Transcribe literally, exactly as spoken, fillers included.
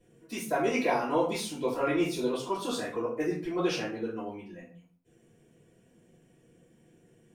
Artista americano vissuto fra l'inizio dello scorso secolo ed il primo decennio del nuovo millennio.